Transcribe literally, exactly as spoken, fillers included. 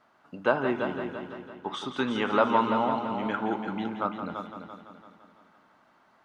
Daréville pour soutenir l'amendement numéro mille vingt-neuf.